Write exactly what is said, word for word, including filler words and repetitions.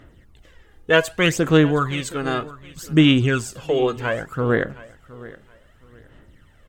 That's basically where he's going to be his whole entire career.